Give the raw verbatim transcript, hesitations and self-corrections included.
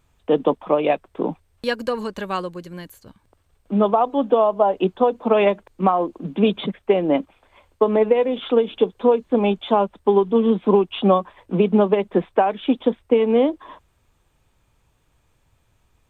до проєкту. Як довго тривало будівництво? Нова будова і той проєкт мав дві частини. Бо ми вирішили, що в той самий час було дуже зручно відновити старші частини.